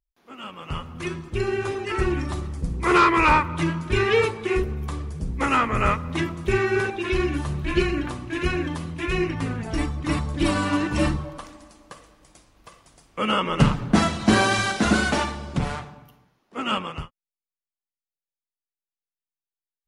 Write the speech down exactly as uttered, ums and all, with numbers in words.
Phenomena.